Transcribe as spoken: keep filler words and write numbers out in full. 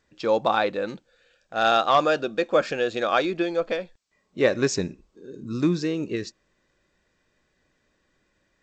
Joe Biden. Uh, Ahmed, the big question is, you know, are you doing okay? Yeah, listen, losing is